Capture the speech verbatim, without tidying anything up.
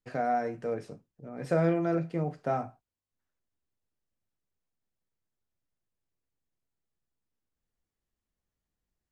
y todo eso. ¿No? Esa era una de las que me gustaba.